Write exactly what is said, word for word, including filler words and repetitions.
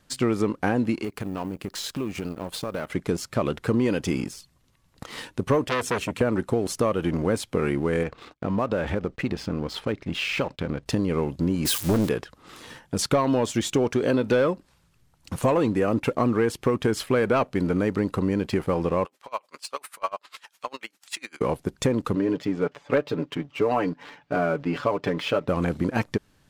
tourism and the economic exclusion of South Africa's coloured communities. The protests, as you can recall, started in Westbury, where a mother, Heather Peterson, was fatally shot and a ten-year-old niece wounded. As calm was restored to Ennerdale, following the un- unrest, protests flared up in the neighbouring community of Eldorado Park. And so far, only two of the ten communities that threatened to join uh, the Gauteng shutdown have been active.